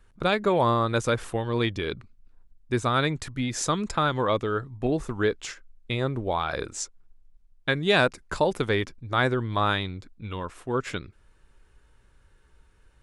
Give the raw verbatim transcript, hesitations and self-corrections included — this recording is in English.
But I go on as I formerly did, designing to be some time or other both rich and wise, and yet cultivate neither mind nor fortune.